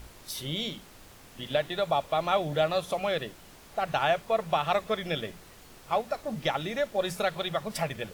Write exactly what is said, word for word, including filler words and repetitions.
ছি ପିଲାଟିର ବାପା ମା ଉଡ଼ାଣ ସମୟରେ ତା ଡାଏପର ବାହାର କରିନେଲେ ଆଉ ତାକୁ ଗ୍ୟାଲିରେ ପରିସ୍ରା କରିବାକୁ ଛାଡ଼ିଦେଲେ।